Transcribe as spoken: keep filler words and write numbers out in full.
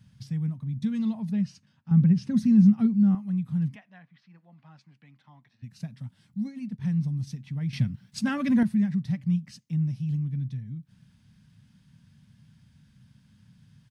So we're not going to be doing a lot of this, um, but it's still seen as an opener when you kind of get there, if you see that one person is being targeted, et cetera. Really depends on the situation. So now we're going to go through the actual techniques in the healing we're going to do.